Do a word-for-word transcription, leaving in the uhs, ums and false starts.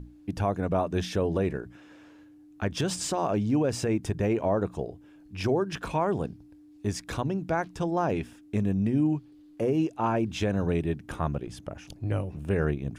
Be talking about this show later. I just saw a U S A Today article. George Carlin is coming back to life in a new A I-generated comedy special. No. Very interesting.